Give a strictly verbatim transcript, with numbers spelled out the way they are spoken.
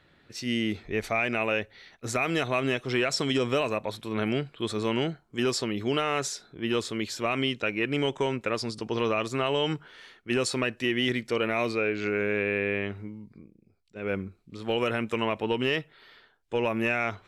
ti je fajn, ale za mňa hlavne, akože ja som videl veľa zápasov Tottenhamu túto sezónu. Videl som ich u nás, videl som ich s vami tak jedným okom, teraz som si to pozrel s Arsenalom. Videl som aj tie výhry, ktoré naozaj, že neviem, s Wolverhamptonom a podobne. Podľa mňa